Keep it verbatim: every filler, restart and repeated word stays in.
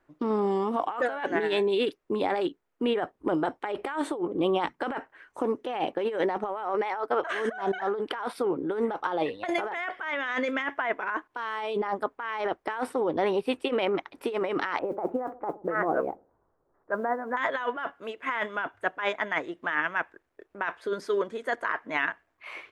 อืมเพราะอ้อก็แบบมีอันนี้อีกมีอะไรอีกมีแบบเหมือนแบบไปเก้าสิบอย่างเงี้ยก็แบบคนแก่ก็เยอะนะเพราะว่าแม่อ้อก็แบบรุ่นนั้นเนาะรุ่นเก้าสิบรุ่นแบบอะไรอย่างเงี้อันนี้ยก็แบบแม่ไปมาอันนี้แม่ไปปะไปนางก็ไปแบบเก้าสิบอะไรอย่างเงี้ยที่ จี เอ็ม เอ็ม จี เอ็ม เอ็ม อาร์ เอส อะที่แบบจัดอ่บ่อยๆอะ าจำได้จำได้เราแบบมีแผนแบบจะไปอันไหนอีกมาแบบแบบซูนซูนที่จะจัดเนี้ย